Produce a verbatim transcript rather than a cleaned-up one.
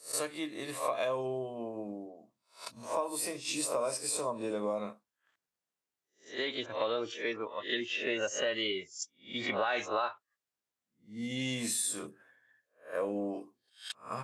Só que ele é o... Fala do cientista lá, esqueci o nome dele agora. Ele que tá falando, que fez, ele que fez a série Peaky Blinders lá. Isso. É o... Ah,